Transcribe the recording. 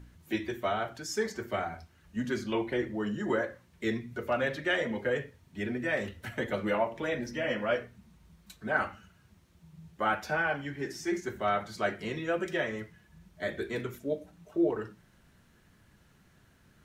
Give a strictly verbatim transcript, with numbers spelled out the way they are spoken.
fifty-five to sixty-five. You just locate where you at in the financial game, okay? Get in the game, because we're all playing this game, right? Now, by the time you hit sixty-five, just like any other game, at the end of fourth quarter,